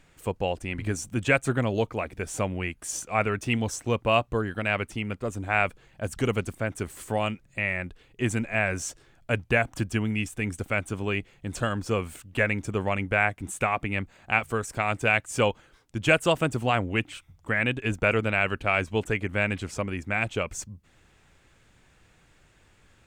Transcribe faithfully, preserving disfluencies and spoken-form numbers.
football team, because the Jets are going to look like this some weeks. Either a team will slip up, or you're going to have a team that doesn't have as good of a defensive front and isn't as adept at doing these things defensively in terms of getting to the running back and stopping him at first contact. So the Jets' offensive line, which granted is better than advertised, will take advantage of some of these matchups.